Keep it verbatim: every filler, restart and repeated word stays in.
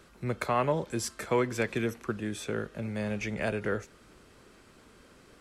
McConnell is co-executive producer and managing editor.